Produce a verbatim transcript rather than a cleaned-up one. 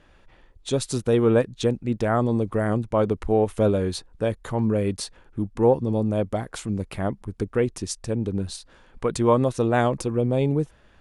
Just as they were let gently down on the ground by the poor fellows, their comrades, who brought them on their backs from the camp with the greatest tenderness, but who are not allowed to remain with